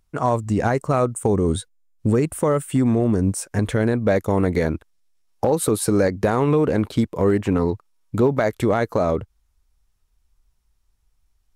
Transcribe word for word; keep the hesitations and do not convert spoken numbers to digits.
of the iCloud photos. Wait for a few moments and turn it back on again. Also select Download and Keep Original. Go back to iCloud.